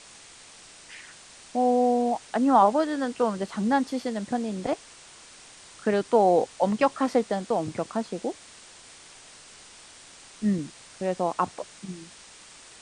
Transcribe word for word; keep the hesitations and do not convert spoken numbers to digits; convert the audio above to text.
어 아니요. 아버지는 좀 이제 장난치시는 편인데 그리고 또 엄격하실 때는 또 엄격하시고 음. 그래서 아빠 음.